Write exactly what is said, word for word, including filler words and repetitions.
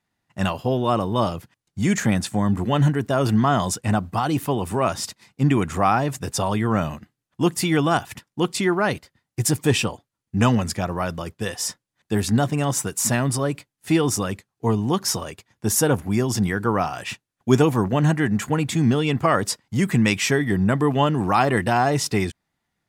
and a whole lot of love, you transformed one hundred thousand miles and a body full of rust into a drive that's all your own. Look to your left. Look to your right. It's official. No one's got a ride like this. There's nothing else that sounds like, feels like, or looks like the set of wheels in your garage. With over one hundred twenty-two million parts, you can make sure your number one ride or die stays.